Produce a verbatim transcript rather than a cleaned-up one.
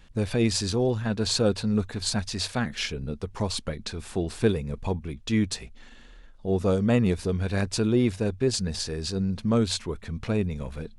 Their faces all had a certain look of satisfaction at the prospect of fulfilling a public duty, although many of them had had to leave their businesses and most were complaining of it.